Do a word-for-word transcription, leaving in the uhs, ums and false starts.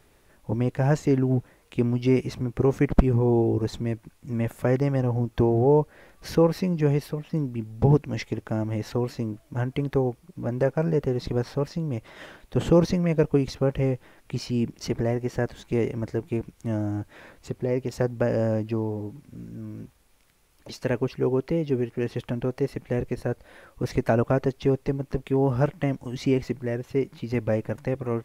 और मैं कहाँ से लूँ कि मुझे इसमें प्रॉफिट भी हो और इसमें मैं फ़ायदे में रहूँ। तो वो सोर्सिंग जो है, सोर्सिंग भी बहुत मुश्किल काम है। सोर्सिंग हंटिंग तो बंदा कर लेते हैं, उसके बाद सोर्सिंग में तो सोर्सिंग में अगर कोई एक्सपर्ट है किसी सप्लायर के साथ, उसके मतलब कि सप्लायर के साथ जो इस तरह कुछ लोग होते हैं जो वर्चुअल असिस्टेंट होते हैं सप्लायर के साथ, उसके ताल्लुकात अच्छे होते हैं, मतलब कि वो हर टाइम उसी एक सप्लायर से चीज़ें बाय करते हैं,